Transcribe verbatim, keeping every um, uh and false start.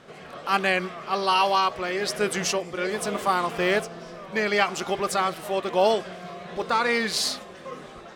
and then allow our players to do something brilliant in the final third. Nearly happens a couple of times before the goal. But that is